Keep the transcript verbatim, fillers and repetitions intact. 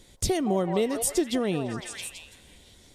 ten more minutes to dream.